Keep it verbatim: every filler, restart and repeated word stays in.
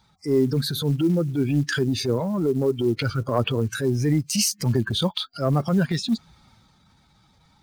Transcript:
Et donc, ce sont deux modes de vie très différents. Le mode classe préparatoire est très élitiste, en quelque sorte. Alors, ma première question,